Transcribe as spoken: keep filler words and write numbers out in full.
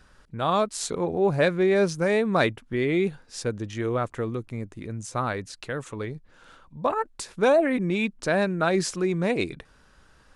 "Not so heavy as they might be," said the Jew after looking at the insides carefully, "but very neat and nicely made."